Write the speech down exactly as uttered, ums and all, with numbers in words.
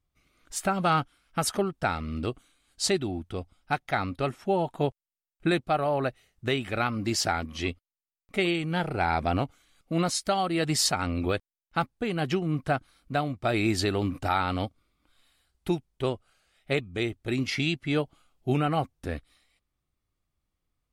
Stava ascoltando, seduto accanto al fuoco, le parole dei grandi saggi, che narravano una storia di sangue appena giunta da un paese lontano. Tutto ebbe principio una notte.